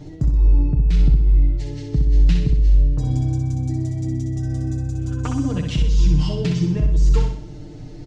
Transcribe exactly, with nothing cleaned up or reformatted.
I wanna kiss you, hold you, never scope.